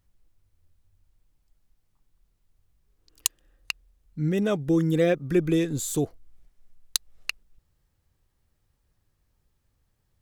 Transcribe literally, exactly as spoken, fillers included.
Mina bonyirɛ bleble nsou.